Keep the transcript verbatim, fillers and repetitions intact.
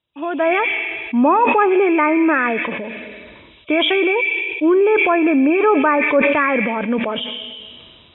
हो दया, म पहिले लाइनमा आएको हो, त्यसैले उनले पहिले मेरो बाइकको टायर भर्नुपर्छ।